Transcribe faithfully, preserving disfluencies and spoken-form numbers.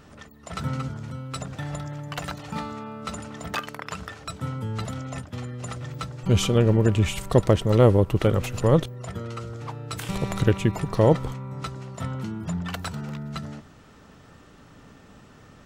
Jeszcze jednego mogę gdzieś wkopać na lewo, tutaj na przykład. Kop, kreciku, kop.